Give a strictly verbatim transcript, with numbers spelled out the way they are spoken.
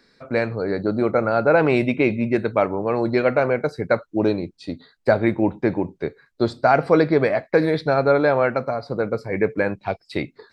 Plan হয়ে যায়। যদি ওটা না দাঁড়ায় আমি এইদিকে এগিয়ে যেতে পারবো, কারণ ওই জায়গাটা আমি একটা সেট আপ করে নিচ্ছি চাকরি করতে করতে। তো তার ফলে কি হবে, একটা জিনিস না দাঁড়ালে আমার একটা তার সাথে একটা সাইডে প্ল্যান থাকছেই।